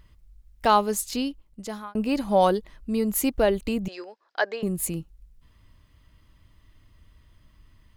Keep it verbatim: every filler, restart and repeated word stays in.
ਕਾਵਸਜੀ ਜਹਾਂਗੀਰ ਹਾਲ municipality ਦਿਓ ਅਧੀਨ ਸੀ.